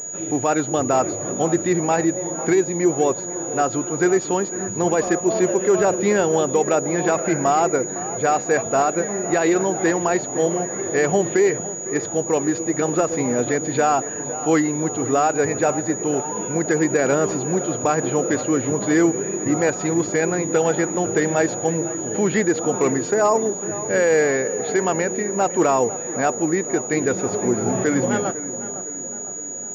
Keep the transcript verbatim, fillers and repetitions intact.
por vários mandatos, onde tive mais de treze mil votos nas últimas eleições, não vai ser possível porque eu já tinha uma dobradinha já firmada, já acertada, e aí eu não tenho mais como é, romper esse compromisso, digamos assim. A gente já foi em muitos lados, a gente já visitou muitas lideranças, muitos bairros de João Pessoa juntos, eu e Messinho Lucena, então a gente não tem mais como fugir desse compromisso. É algo é, extremamente natural, né? A política tem dessas coisas, infelizmente.